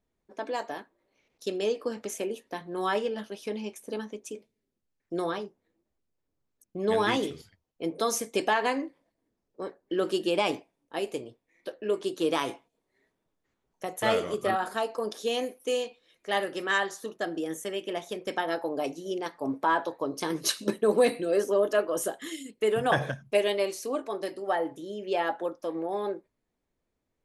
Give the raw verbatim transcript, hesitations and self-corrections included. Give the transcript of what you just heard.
tanta plata que médicos especialistas no hay en las regiones extremas de Chile. No hay. Me No han dicho, hay. sí. Entonces te pagan bueno, lo que queráis. Ahí tenéis. Lo que queráis. ¿Cachai? Y Claro, al- trabajáis con gente. Claro que más al sur también se ve que la gente paga con gallinas, con patos, con chanchos, pero bueno, eso es otra cosa. Pero no, pero en el sur, ponte tú Valdivia, Puerto Montt,